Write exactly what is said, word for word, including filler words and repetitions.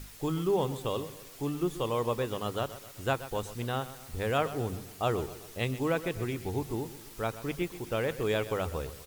কুল্লু অঞ্চল কুল্লু শ্বলৰ বাবে জনাজাত, যাক পশ্মিনা, ভেড়াৰ ঊণ আৰু এংগোৰাকে ধৰি বহুতো প্ৰাকৃতিক সূতাৰে তৈয়াৰ কৰা হয়।